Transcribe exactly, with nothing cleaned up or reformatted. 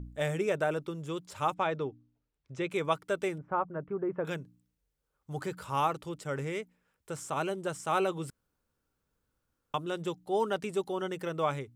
अहिड़ी अदालतुनि जो छा फ़ाइदो जेके वक़्त ते इंसाफ़ नथियूं ॾेई सघनि। मूंखे ख़ार थो चढे़ त सालनि जा साल गुज़िरी आहिनि, मामलनि जो को नतीजो कोन निकिरंदो आहे।